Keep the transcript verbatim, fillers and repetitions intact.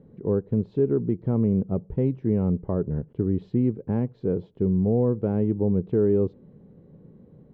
or consider becoming a Patreon partner to receive access to more valuable materials